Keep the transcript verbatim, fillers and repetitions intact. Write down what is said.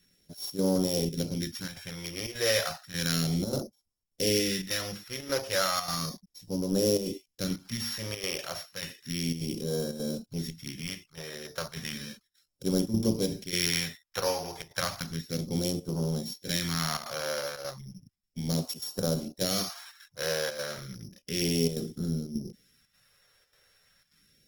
azione della condizione femminile a Teheran ed è un film che ha, secondo me, tantissimi aspetti eh, positivi eh, da vedere. Prima di tutto perché trovo che tratta questo argomento con un'estrema eh, magistralità eh, e mh,